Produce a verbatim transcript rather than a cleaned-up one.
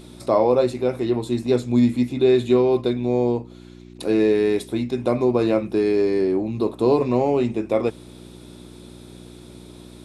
hasta ahora y sí que es que llevo seis días muy difíciles. Yo tengo, eh, estoy intentando mediante un doctor, ¿no? Intentar